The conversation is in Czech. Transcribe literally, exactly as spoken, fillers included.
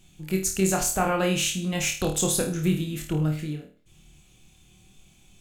vždycky zastaralejší než to, co se už vyvíjí v tuhle chvíli.